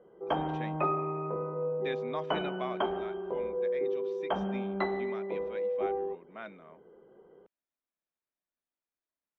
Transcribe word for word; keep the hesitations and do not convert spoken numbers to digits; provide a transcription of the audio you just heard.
change. There's nothing about you, like from the age of sixteen, you might be a thirty-five year old man now.